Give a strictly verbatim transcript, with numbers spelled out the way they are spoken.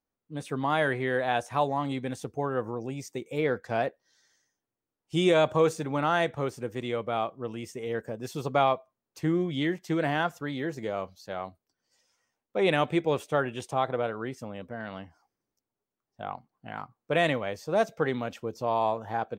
Mister Meyer here asked how long you've been a supporter of Release the Ayer Cut. He uh, posted when I posted a video about Release the Ayer Cut. This was about two years, two and a half, three years ago. So, but you know, people have started just talking about it recently, apparently. So, yeah. But anyway, so that's pretty much what's all happening.